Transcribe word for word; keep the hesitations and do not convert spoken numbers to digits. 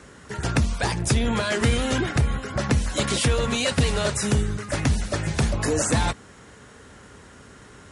Back to my room. You can show me a thing or two. 'Cause I